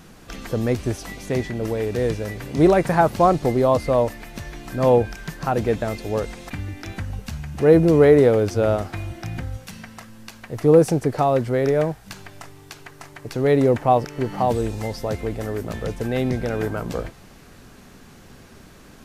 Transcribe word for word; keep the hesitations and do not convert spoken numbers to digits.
to make this station the way it is. And we like to have fun, but we also know how to get down to work. Brave New Radio is, uh, if you listen to college radio, it's a radio you're, pro you're probably most likely going to remember. It's a name you're going to remember.